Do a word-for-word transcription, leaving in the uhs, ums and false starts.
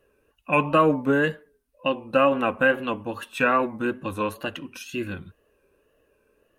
Oddałby, oddał na pewno, bo chciałby pozostać uczciwym.